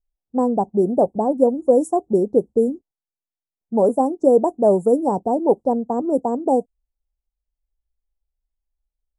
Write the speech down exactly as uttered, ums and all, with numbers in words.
mang đặc điểm độc đáo giống với sóc đĩa trực tuyến. Mỗi ván chơi bắt đầu với nhà cái một trăm tám mươi tám bet.